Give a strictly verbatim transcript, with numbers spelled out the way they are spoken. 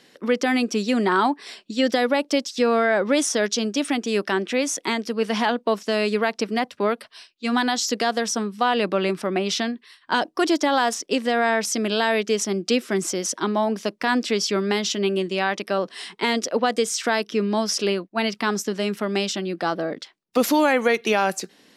Returning to you now, you directed your research in different E U countries, and with the help of the Euractiv network, you managed to gather some valuable information. Uh, could you tell us if there are similarities and differences among the countries you're mentioning in the article, and what did strike you mostly when it comes to the information you gathered? Before I wrote the article,